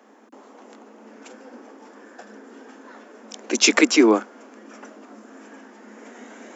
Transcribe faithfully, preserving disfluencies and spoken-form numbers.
ты чикатило